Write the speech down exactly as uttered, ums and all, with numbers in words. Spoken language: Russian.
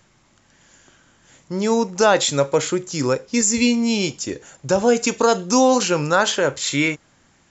неудачно пошутила извините давайте продолжим наше общение